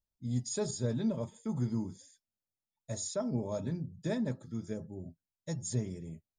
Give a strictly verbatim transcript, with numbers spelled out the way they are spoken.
yettazzalen ɣef tugdut. Ass-a uɣalen ddan akked udabu azzayri.